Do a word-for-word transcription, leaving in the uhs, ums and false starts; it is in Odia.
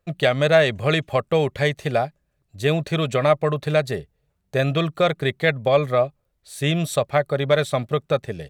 କ୍ୟାମେରା ଏଭଳି ଫଟୋ ଉଠାଇଥିଲା ଯେଉଁଥିରୁ ଜଣାପଡ଼ୁଥିଲା ଯେ ତେନ୍ଦୁଲ୍‌କର୍ କ୍ରିକେଟ୍ ବଲ୍‌ର ସିମ୍ ସଫା କରିବାରେ ସଂପୃକ୍ତ ଥିଲେ ।